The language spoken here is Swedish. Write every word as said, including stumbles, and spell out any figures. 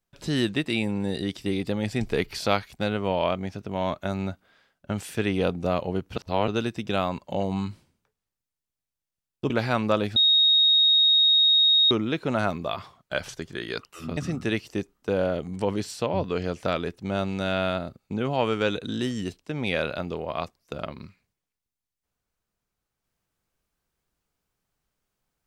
tidigt in i kriget. Jag minns inte exakt när det var. Jag minns att det var en, en fredag och vi pratade lite grann om det skulle hända liksom skulle kunna hända efter kriget. Jag minns inte riktigt eh, vad vi sa då, helt ärligt. Men eh, nu har vi väl lite mer ändå att... Eh,